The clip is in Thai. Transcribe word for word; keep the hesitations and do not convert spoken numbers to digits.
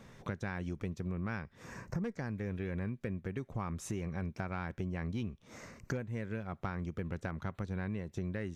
กระจายอยู่เป็นจำนวนมากทำให้การเดินเรือนั้นเป็นไปด้วยความเสี่ยงอันตรายเป็นอย่างยิ่งเกิดเหตุเรืออับปางอยู่เป็นประจำครับเพราะฉะนั้นเนี่ยจึงได้